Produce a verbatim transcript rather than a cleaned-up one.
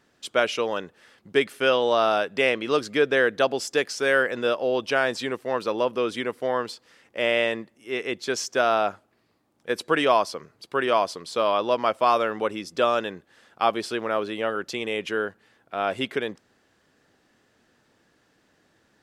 special. And Big Phil, uh, damn, he looks good there. Double sticks there in the old Giants uniforms. I love those uniforms. And it, it just, uh, it's pretty awesome. It's pretty awesome. So I love my father and what he's done. And obviously when I was a younger teenager, uh, he couldn't